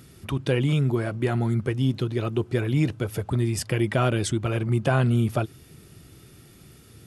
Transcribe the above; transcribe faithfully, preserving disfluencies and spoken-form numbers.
tutte le lingue, abbiamo impedito di raddoppiare l'I R P E F e quindi di scaricare sui palermitani i fallimenti.